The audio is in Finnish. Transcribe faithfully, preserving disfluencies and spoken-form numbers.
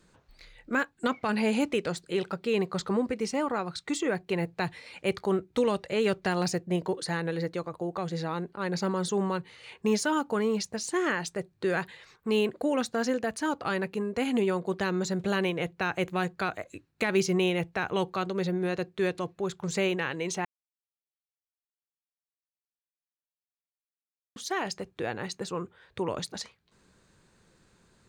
Mä nappaan hei heti tuosta Ilkka kiinni, koska mun piti seuraavaksi kysyäkin, että, että kun tulot ei ole tällaiset niin kuin säännölliset, joka kuukausi saa aina saman summan, niin saako niistä säästettyä? Niin kuulostaa siltä, että sä oot ainakin tehnyt jonkun tämmöisen planin, että, että vaikka kävisi niin, että loukkaantumisen myötä työt loppuisi kun seinään, niin sä säästettyä näistä sun tuloistasi?